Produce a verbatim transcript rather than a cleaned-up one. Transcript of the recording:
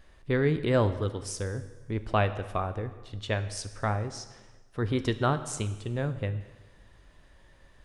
"Very ill, little sir," replied the father, to Jem's surprise, for he did not seem to know him.